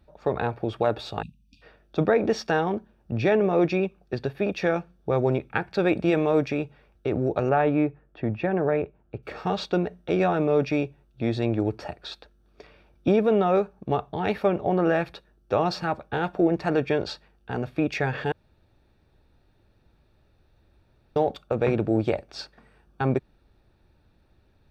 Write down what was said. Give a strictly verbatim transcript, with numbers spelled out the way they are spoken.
from Apple's website. To break this down, Genmoji is the feature where when you activate the emoji, it will allow you to generate a custom A I emoji using your text. Even though my iPhone on the left does have Apple Intelligence and the feature has not available yet, and